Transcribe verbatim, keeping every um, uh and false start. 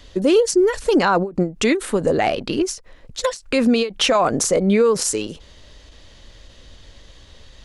There's nothing I wouldn't do for the ladies. Just give me a chance and you'll see.